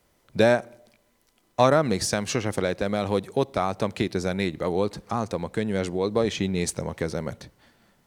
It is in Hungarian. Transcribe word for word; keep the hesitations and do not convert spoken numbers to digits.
De arra emlékszem, sose felejtem el, hogy ott álltam, kétezer-négyben volt, álltam a könyvesboltba, és így néztem a kezemet.